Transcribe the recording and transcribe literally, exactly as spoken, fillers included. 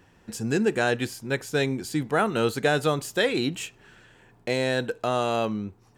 And then the guy just, next thing Steve Brown knows, the guy's on stage, and um,